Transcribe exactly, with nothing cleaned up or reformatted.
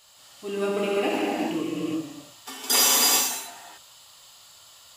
ഉലുവപ്പൊടി കൂടെ ഇട്ട് കൊടുക്കുന്നു.